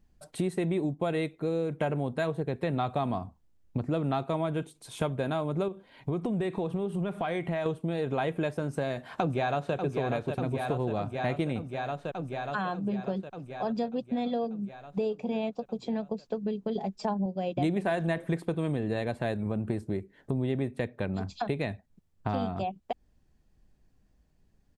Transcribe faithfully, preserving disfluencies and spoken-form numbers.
ची से भी ऊपर एक टर्म होता है, उसे कहते हैं नाकामा। मतलब नाकामा जो शब्द है ना, मतलब वो तुम देखो उसमें उसमें फाइट है, उसमें लाइफ लेसन्स है। अब ग्यारह सौ एपिसोड है, कुछ ना कुछ तो होगा, है कि नहीं? ग्यारह सौ ग्यारह हाँ बिल्कुल। और जब इतने लोग देख रहे हैं तो कुछ ना कुछ तो बिल्कुल अच्छा होगा ही, ये भी शायद डेफिनेटली। नेटफ्लिक्स पे तुम्हें मिल जाएगा शायद, वन पीस भी, तुम ये भी चेक करना, अच्छा ठीक है? ठीक हाँ। है।